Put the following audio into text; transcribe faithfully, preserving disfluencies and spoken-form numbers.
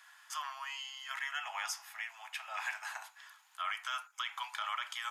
Eso muy horrible, lo voy a sufrir mucho, la verdad. Ahorita estoy con calor aquí